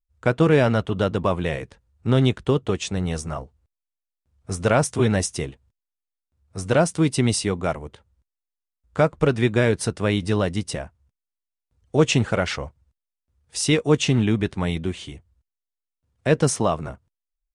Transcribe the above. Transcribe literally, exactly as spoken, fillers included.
которые она туда добавляет, но никто точно не знал. Здравствуй, Настель. Здравствуйте, месье Гарвуд. Как продвигаются твои дела, дитя? Очень хорошо. Все очень любят мои духи. Это славно.